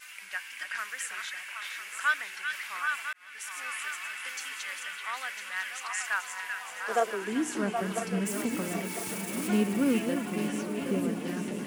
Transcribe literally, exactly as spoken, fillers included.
conducted the conversation, commenting upon the school system, the teachers, and all other matters discussed. Without the least reference to Miss Pickle, made Ruth at least feel like that.